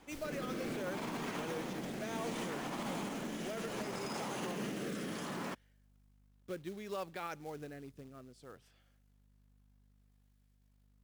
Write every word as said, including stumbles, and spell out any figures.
Anybody on this earth, whether it's your spouse or whoever it may be, God loves you. But do we love God more than anything on this earth?